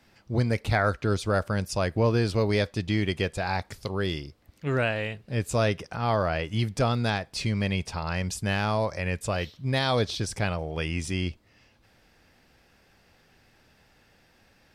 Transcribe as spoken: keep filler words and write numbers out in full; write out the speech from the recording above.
when the characters reference like, well, this is what we have to do to get to act three. Right. It's like, all right, you've done that too many times now. And it's like, now it's just kind of lazy.